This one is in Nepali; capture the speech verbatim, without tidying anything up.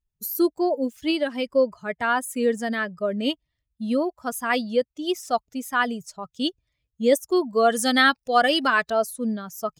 सुको उफ्रिरहेको घटा सिर्जना गर्ने यो खसाइ यति शक्तिशाली छ कि यसको गर्जना परैबाट सुन्न सकिन्छ।